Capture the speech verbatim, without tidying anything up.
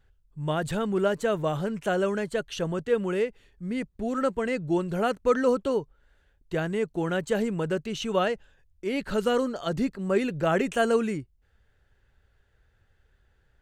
माझ्या मुलाच्या वाहन चालवण्याच्या क्षमतेमुळे मी पूर्णपणे गोंधळात पडलो होतो. त्याने कोणाच्याही मदतीशिवाय एक हजारहून अधिक मैल गाडी चालवली.